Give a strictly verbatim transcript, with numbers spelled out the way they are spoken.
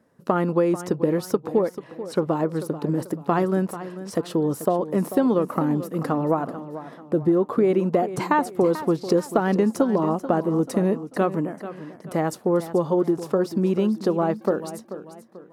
Find ways to better support survivors of domestic violence, sexual assault, and similar crimes in Colorado. The bill creating that task force was just signed into law by the Lieutenant Governor. The task force will hold its first meeting July first.